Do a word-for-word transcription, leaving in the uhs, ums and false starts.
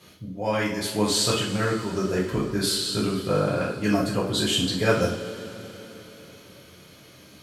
why this was such a miracle that they put this sort of uh, united opposition together.